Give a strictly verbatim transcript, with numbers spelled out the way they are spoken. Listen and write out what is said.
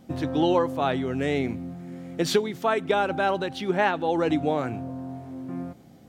to glorify your name. And so we fight, God, a battle that you have already won.